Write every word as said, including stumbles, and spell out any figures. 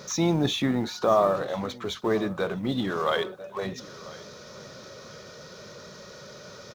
seen the shooting star and was persuaded that a meteorite laid